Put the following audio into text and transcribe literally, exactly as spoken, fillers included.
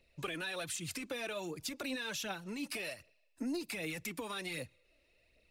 Pre najlepších tipérov ti prináša Niké. Niké je tipovanie.